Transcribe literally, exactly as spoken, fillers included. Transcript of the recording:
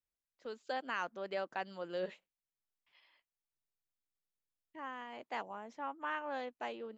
ชุดเสื้อหนาวตัวเดียวกันหมดเลยใช่แต่ว่าชอบมากเลยไปยู